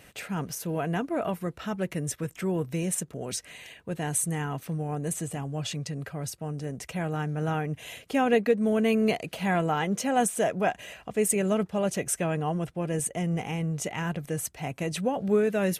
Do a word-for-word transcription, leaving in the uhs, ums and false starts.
Trump saw a number of Republicans withdraw their support. With us now for more on this is our Washington correspondent, Caroline Malone. Kia ora, good morning, Caroline. Tell us, uh, well, obviously a lot of politics going on with what is in and out of this package. What were those